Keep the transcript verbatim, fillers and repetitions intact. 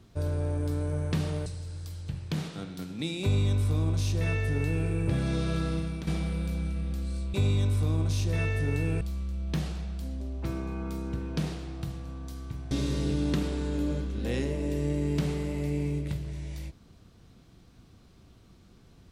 And a need for the shepherds, need for the shepherds.